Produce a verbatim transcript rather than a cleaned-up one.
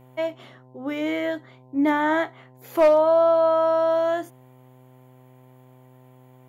will not force